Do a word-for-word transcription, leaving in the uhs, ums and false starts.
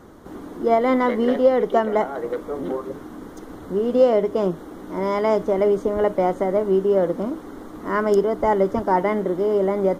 எல்லாம் நான் video எடுக்காமல video எடுக்கேன், அதனால் சில விஷயங்களை பேசாத வீடியோ எடுக்கேன். ஆமாம், இருபத்தாறு லட்சம் கடன் இருக்குது, எல்லாம்